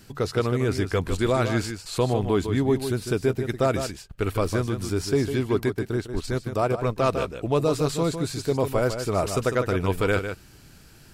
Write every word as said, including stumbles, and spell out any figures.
Cascanoinhas e Campos de Lages somam dois mil oitocentos e setenta hectares, perfazendo dezesseis vírgula oitenta e três por cento da área plantada. Uma das ações que o Sistema FAESC Senar Santa Catarina oferece